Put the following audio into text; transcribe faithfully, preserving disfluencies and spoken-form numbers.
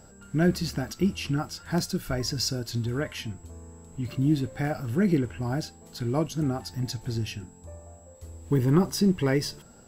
Notice that each nut has to face a certain direction. You can use a pair of regular pliers to lodge the nut into position. With the nuts in place,